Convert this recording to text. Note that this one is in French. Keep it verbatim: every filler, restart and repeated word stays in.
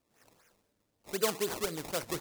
C'est donc aussi un message